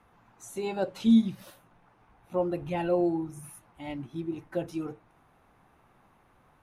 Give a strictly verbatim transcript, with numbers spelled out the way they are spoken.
Save a thief from the gallows, and he will cut your